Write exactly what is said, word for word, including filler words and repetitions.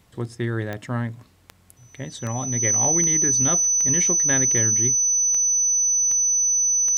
So what's the area of that triangle? Okay, so all, and again, all we need is enough initial kinetic energy